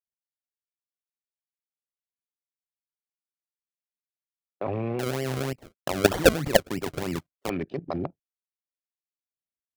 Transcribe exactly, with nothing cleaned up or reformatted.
어. 아 뭐 같은 그런 그런 느낌 맞나?